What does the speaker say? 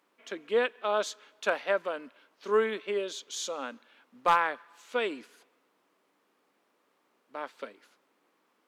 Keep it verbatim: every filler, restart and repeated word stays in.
to get us to heaven through His Son by faith. By faith.